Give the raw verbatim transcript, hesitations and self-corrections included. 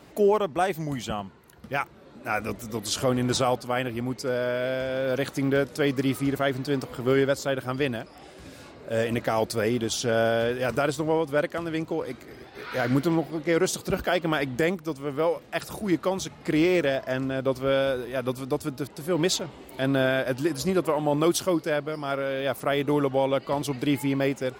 Koren blijft moeizaam. Ja, nou, dat, dat is gewoon in de zaal te weinig. Je moet uh, richting de twee, drie, vier, vijfentwintig wil je wedstrijden gaan winnen. Uh, in de K L twee. Dus uh, ja, daar is nog wel wat werk aan de winkel. Ik, ja, ik moet hem nog een keer rustig terugkijken. Maar ik denk dat we wel echt goede kansen creëren. En uh, dat, we, ja, dat, we, dat we te, te veel missen. En uh, het, het is niet dat we allemaal noodschoten hebben. Maar uh, ja, vrije doorloopballen, kans op drie, vier meter.